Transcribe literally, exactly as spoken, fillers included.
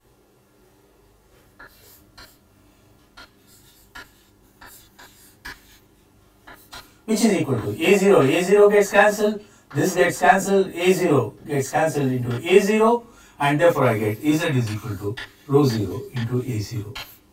which is equal to A zero, A zero gets cancelled, this gets cancelled, A zero gets cancelled into A zero, and therefore I get Az is equal to rho zero into A zero.